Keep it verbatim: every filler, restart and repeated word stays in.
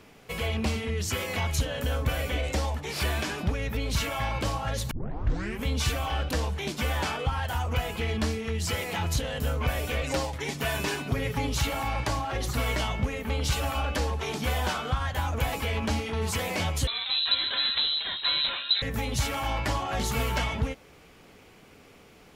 Reggae music, I turn the reggae up. Yeah, within short boys, within short up. Yeah, I like that reggae music, I turn the reggae up. Yeah, within short boys, play that within short up. Yeah, I like that reggae music, I turn within short boys, with that